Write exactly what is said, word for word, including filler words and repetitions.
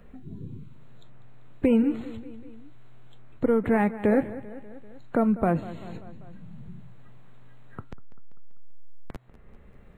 pins, protractor, compass.